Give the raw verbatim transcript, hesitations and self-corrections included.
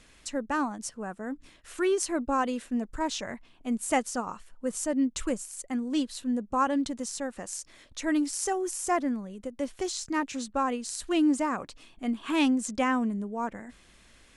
Her balance, however, frees her body from the pressure and sets off with sudden twists and leaps from the bottom to the surface, turning so suddenly that the fish snatcher's body swings out and hangs down in the water.